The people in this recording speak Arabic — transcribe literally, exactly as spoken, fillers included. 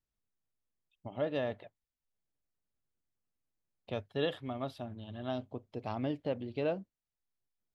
محرجة ك- كانت رخمة مثلا، يعني أنا كنت اتعاملت قبل كده